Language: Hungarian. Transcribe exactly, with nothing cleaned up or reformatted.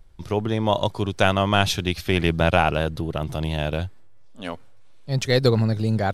probléma, akkor utána a második fél évben rá lehet durrantani erre. Jó. Én csak egy dolgom mondok Lingard